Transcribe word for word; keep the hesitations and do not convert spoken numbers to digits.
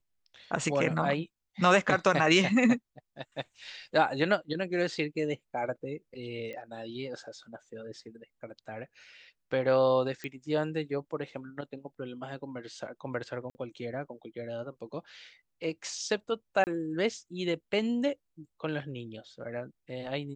Así que Bueno, no, ahí no descarto a nadie. no, yo no, yo no quiero decir que descarte eh, a nadie, o sea, suena feo decir descartar, pero definitivamente yo, por ejemplo, no tengo problemas de conversar, conversar con cualquiera, con cualquier edad tampoco, excepto tal vez, y depende con los niños, ¿verdad? Eh, hay